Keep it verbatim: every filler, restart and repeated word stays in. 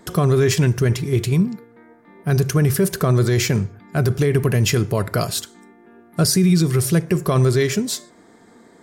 conversation in twenty eighteen, and the twenty-fifth conversation at the Play to Potential podcast, a series of reflective conversations